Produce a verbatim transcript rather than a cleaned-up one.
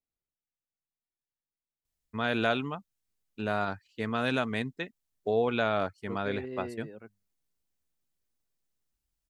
¿Gema del alma, la gema de la mente o la Creo gema del espacio? que re-